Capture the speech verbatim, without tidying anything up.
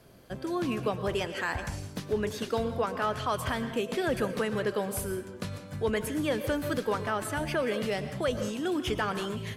多语广播电台，我们提供广告套餐给各种规模的公司。我们经验丰富的广告销售人员会一路指导您